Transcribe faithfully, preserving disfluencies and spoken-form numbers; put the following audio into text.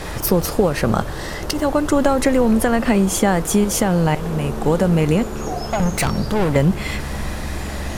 做错什么。这条关注到这里，我们再来看一下接下来美国的美联储长舵人